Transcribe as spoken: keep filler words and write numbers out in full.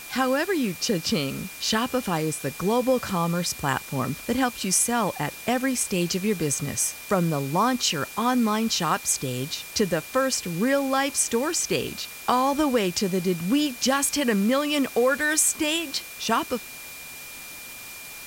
However you cha-ching, Shopify is the global commerce platform that helps you sell at every stage of your business. From the launch your online shop stage to the first real-life store stage, all the way to the did we just hit a million orders stage. Shopify